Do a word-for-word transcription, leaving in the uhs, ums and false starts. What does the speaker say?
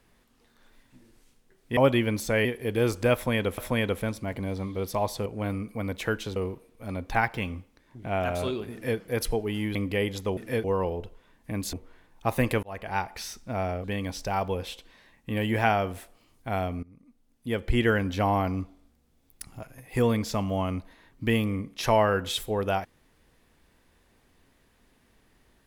Yeah, I would even say it is definitely a, definitely a defense mechanism, but it's also when, when the church is an attacking, uh, absolutely, it, it's what we use to engage the world. And so I think of like Acts uh, being established. You know, you have um, you have Peter and John uh, healing someone, being charged for that.